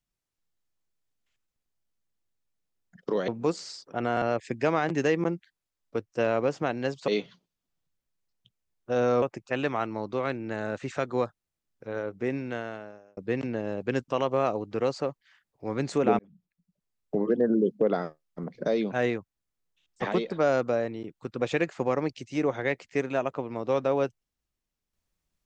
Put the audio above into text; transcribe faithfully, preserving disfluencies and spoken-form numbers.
فروع إيه؟ بص انا في الجامعه عندي دايما كنت آه، بسمع الناس بتقعد إيه؟ آه، تتكلم عن موضوع ان آه، في فجوه آه، بين آه، بين آه، بين الطلبه او الدراسه وما بين سوق العمل. وبين وبين اللي سوق العمل. أيوه. ايوه. دي فكنت ب... حقيقة. ب... يعني كنت بشارك في برامج كتير وحاجات كتير ليها علاقه بالموضوع دوت.